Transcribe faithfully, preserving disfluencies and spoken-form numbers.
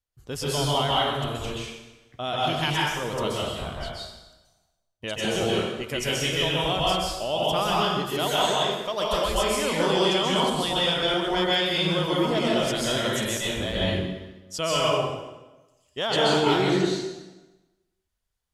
This, this is on fire with Twitch. Uh, uh, he, he has, has to throw a touchdown pass. Yeah, yeah so because, because he hit on the butts all the time. It felt like, it felt like twice a year. Julio Jones was playing a better quarterback game than we had at the end of the day. So, yeah.